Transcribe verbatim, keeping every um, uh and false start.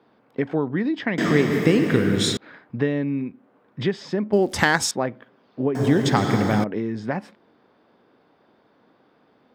if we're really trying to create thinkers, then just simple tasks like what you're talking about is that's